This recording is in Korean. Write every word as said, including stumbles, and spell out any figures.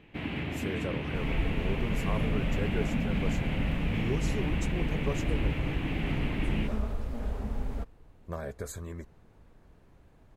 세자로 하여금 모든 사물을 재결시키는 것이 무엇이 옳지 못한 것이겠는가? 나의 뜻은 이미